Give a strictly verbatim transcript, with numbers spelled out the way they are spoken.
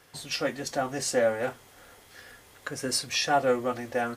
Concentrate just down this area because there's some shadow running down